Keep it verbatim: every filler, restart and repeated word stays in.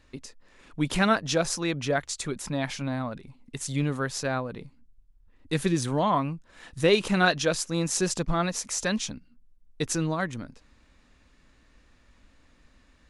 We cannot justly object to its nationality, its universality. If it is wrong, they cannot justly insist upon its extension, its enlargement.